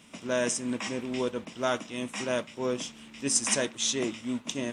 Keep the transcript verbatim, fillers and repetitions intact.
Blast in the middle of the block in Flatbush. This is type of shit you can't